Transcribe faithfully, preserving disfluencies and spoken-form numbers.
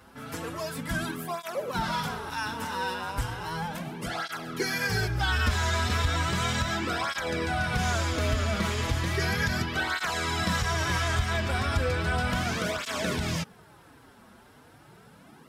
It was good for a while. Goodbye, my love. Goodbye, my love.